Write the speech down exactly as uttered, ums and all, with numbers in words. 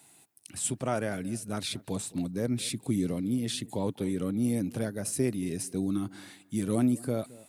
suprarealist, dar și postmodern, și cu ironie și cu autoironie. Întreaga serie este una ironică,